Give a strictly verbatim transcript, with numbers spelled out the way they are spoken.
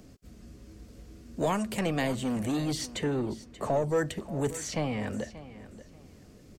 One can imagine these two covered with sand.